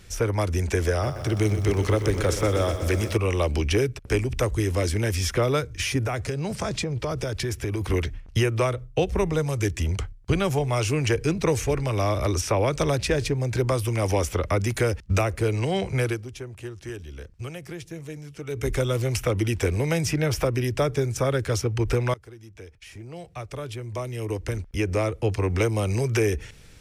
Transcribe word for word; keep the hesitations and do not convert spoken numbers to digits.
țări mari din T V A, trebuie lucrat pe încasarea veniturilor la buget, pe lupta cu evaziunea fiscală și dacă nu facem toate aceste lucruri, e doar o problemă de timp până vom ajunge într-o formă la, sau alta la ceea ce mă întrebați dumneavoastră. Adică dacă nu ne reducem cheltuielile, nu ne creștem veniturile pe care le avem stabilite, nu menținem stabilitate în țară ca să putem lua credite și nu atragem banii europeni, e doar o problemă nu de